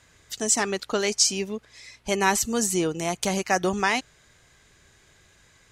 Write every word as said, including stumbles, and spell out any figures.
financiamento coletivo Renasce Museu, né, que arrecadou mais